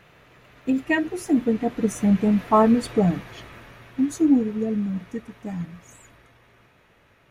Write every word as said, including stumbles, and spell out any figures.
El campus se encuentra presente en Farmers Branch, un suburbio al norte de Dallas.